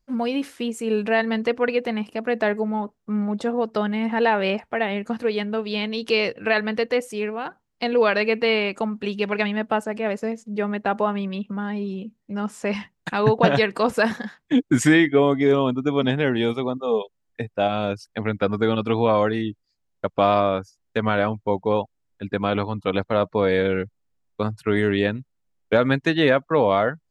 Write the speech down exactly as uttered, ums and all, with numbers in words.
Muy difícil realmente porque tenés que apretar como muchos botones a la vez para ir construyendo bien y que realmente te sirva en lugar de que te complique, porque a mí me pasa que a veces yo me tapo a mí misma y no sé, hago cualquier cosa. Sí, como que de momento te pones nervioso cuando estás enfrentándote con otro jugador y capaz te marea un poco el tema de los controles para poder construir bien. Realmente llegué a probar.